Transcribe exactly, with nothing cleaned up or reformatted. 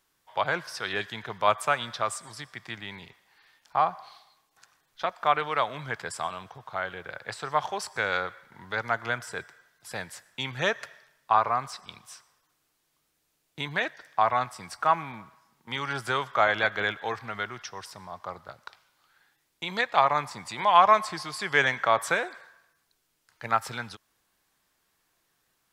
պահել, վсё, երկինքը բացա, ինչ ուզի պիտի լինի։ Հա, շատ կարևոր է ում հետ ես անում քո քայլերը։ Այսօրվա խոսքը վերնագրեմ սենց, իմ հետ առանց ինձ։ Իմ հետ առանց ինձ, կամ մի ուրիշ ձևով կարելի է գրել օրհնվելու չորսը մակարդակ։ Իմ հետ առանց ինձ, հիմա առանց Հիսուսի վեր են կացել, գնացել են